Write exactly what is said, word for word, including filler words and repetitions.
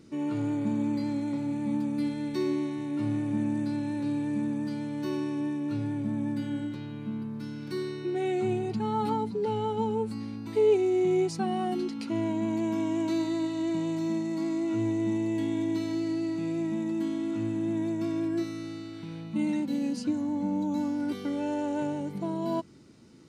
Made of love, peace and care. It is your